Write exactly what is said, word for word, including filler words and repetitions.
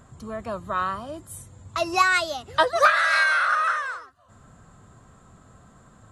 Duergar rides a lion. A lion!